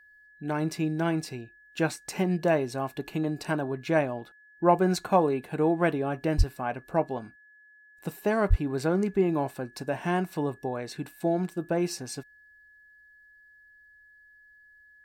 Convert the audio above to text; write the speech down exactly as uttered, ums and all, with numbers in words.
nineteen ninety, just ten days after King and Tanner were jailed, Robin's colleague had already identified a problem. The therapy was only being offered to the handful of boys who'd formed the basis of